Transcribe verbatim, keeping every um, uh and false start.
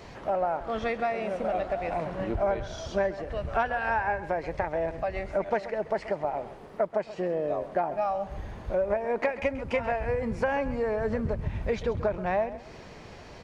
Olha lá. Com joibeia em cima da cabeça. Olha, olha, veja, olha, veja, está a ver? Olha, o peixe cavalo, o peixe galo. galo. Quem, quem vai em desenho, este é o carneiro.